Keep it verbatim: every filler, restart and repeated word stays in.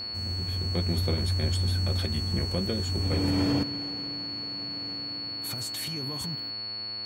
Поэтому стараемся, конечно, отходить от него подальше, уходить. Fast vier Wochen